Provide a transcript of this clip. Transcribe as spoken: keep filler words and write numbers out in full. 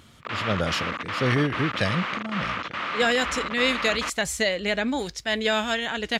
och sådana där saker. Så hur, hur tänker man egentligen? Ja, jag, nu är inte jag riksdagsledamot, men jag har aldrig träffat